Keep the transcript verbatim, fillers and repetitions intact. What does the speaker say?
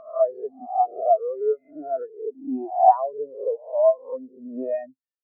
uh, you talked about earlier, you have it in housing, so far from the end.